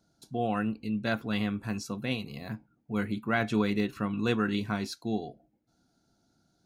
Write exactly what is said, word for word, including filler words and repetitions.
Born in Bethlehem, Pennsylvania, where he graduated from Liberty High School.